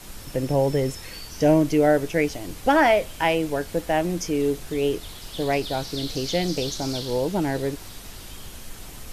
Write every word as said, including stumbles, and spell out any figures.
been told is don't do arbitration. But I worked with them to create the right documentation based on the rules on arbitration.